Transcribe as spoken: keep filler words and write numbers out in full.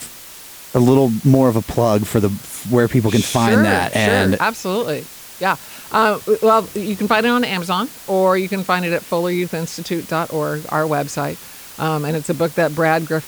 a little more of a plug for the where people can find sure, that. And sure, absolutely. Yeah. Uh, well, you can find it on Amazon, or you can find it at fuller youth institute dot org, our website. Um, and it's a book that Brad Griff